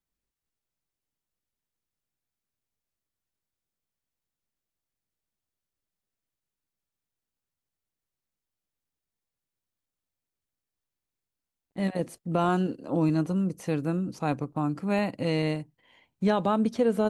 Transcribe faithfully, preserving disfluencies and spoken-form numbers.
Evet, ben oynadım, bitirdim Cyberpunk'ı ve e, ya ben bir kere zaten